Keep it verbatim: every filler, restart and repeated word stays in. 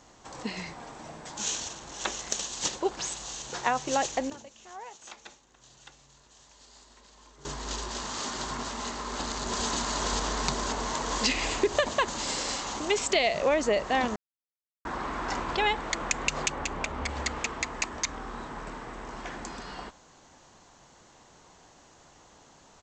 Oops, Alfie liked another carrot. Missed it. Where is it? There. Come here.